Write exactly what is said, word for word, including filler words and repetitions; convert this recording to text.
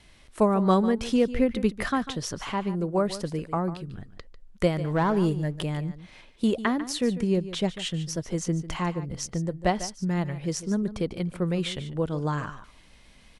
For a moment he appeared to be conscious of having the worst of the argument. Then, rallying again, he answered the objections of his antagonist in the best manner his limited information would allow.